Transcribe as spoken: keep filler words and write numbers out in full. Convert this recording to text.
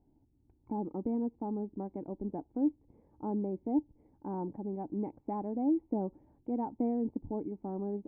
Um, Urbana's Farmers Market opens up first on May fifth, um, coming up next Saturday. So get out there and support your farmers